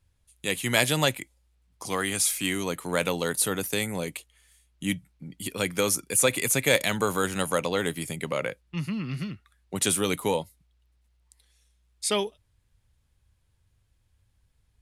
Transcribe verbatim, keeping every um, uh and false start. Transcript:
Yeah, can you imagine, like, Glorious Few, like, Red Alert sorta thing? Like, you'd y like, those it's like it's like a Ember version of Red Alert if you think about it. Mhm, mhm. Which is really cool. So